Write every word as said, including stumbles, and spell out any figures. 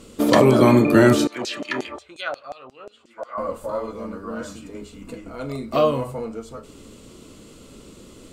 Followers on the gram. She got all the what? Uh, followers on the gram. She thinks she can. I need to get oh. my phone just like.